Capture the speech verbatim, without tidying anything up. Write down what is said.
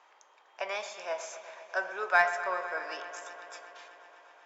And then she has a blue bicycle with a red seat.